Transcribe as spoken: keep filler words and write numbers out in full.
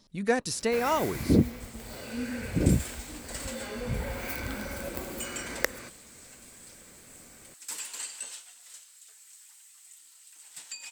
You got to stay always.